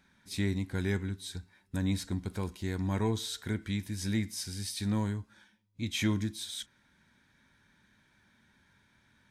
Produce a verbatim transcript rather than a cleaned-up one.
Тени колеблются на низком потолке, мороз скрипит и злится за стеною, и чудится